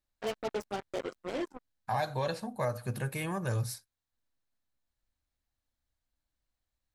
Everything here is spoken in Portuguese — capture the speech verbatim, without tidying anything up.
Quantas matérias mesmo? Agora são quatro, que eu troquei uma delas.